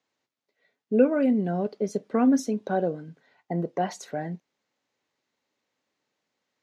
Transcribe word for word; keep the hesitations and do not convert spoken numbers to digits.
Lurian Nod is a promising Padawan and the best friend.